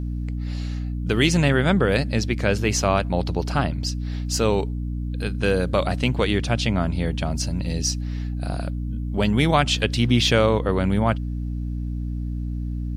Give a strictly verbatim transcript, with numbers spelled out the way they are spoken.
The reason they remember it is because they saw it multiple times. So, the but I think what you're touching on here, Johnson, is uh, when we watch a T V show or when we watch